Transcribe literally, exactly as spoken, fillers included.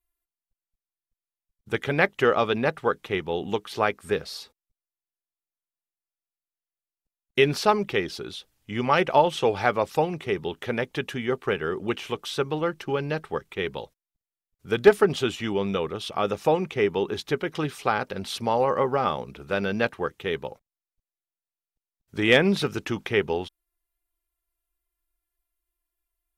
The connector of a network cable looks like this. In some cases, you might also have a phone cable connected to your printer which looks similar to a network cable. The differences you will notice are the phone cable is typically flat and smaller around than a network cable. The ends of the two cables